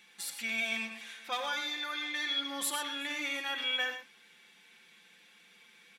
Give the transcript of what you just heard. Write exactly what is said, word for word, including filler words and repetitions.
مسكين فويل للمصلين الذين